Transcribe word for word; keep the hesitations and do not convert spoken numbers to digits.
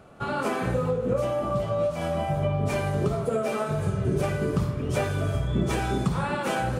I don't know what the matter. I